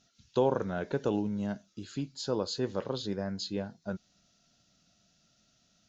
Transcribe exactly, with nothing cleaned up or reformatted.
Torna a Catalunya i fixa la seva residència en Madrid.